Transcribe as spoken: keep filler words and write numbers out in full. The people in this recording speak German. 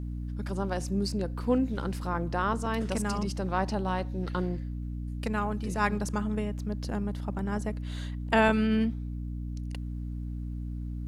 Ich wollte gerade sagen, weil es müssen ja Kundenanfragen da sein, dass genau. die dich dann weiterleiten an... Genau, und die sagen, das machen wir jetzt mit, äh, mit Frau Banasek. Ähm...